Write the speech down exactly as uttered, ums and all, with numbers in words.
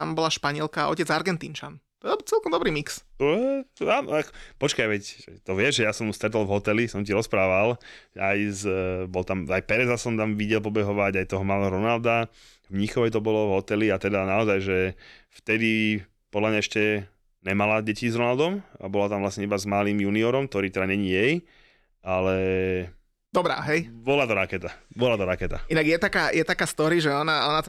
tam bola Španielka a otec Argentínčan. To je celkom dobrý mix. Počkaj, veď, to vieš, že ja som mu stretol v hoteli, som ti rozprával, aj z, bol tam, aj Pereza som tam videl pobehovať, aj toho malého Ronalda, v Mníchove to bolo v hoteli a teda naozaj, že vtedy podľa mňa ešte nemala deti s Ronaldom a bola tam vlastne iba s malým juniorom, ktorý teda není jej, ale... Dobrá, hej? Bola to raketa, bola to raketa. Inak je taká, je taká story, že ona, ona